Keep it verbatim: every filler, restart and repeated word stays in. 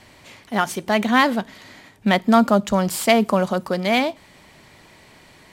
Alors c'est pas grave, maintenant quand on le sait et qu'on le reconnaît,